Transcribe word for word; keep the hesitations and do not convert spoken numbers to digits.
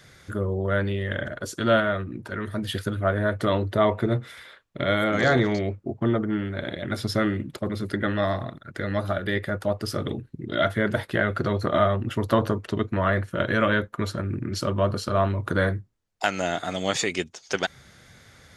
ويعني أسئلة تقريبا محدش يختلف عليها، تبقى ممتعة وكده. آه يعني بالظبط. و- وكنا بن يعني الناس مثلا بتقعد مثلا تجمع تجمعات عائلية كده، تقعد تسأل ويبقى فيها ضحك يعني وكده، وتبقى مش مرتبطة بتوبيك معين. فإيه رأيك مثلا نسأل بعض أسئلة عامة وكده يعني؟ انا انا موافق جدا. تبقى